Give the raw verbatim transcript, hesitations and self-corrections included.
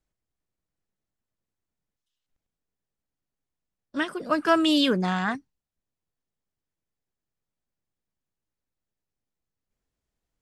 ไม่คุณอ้วนก็มีอยู่นะ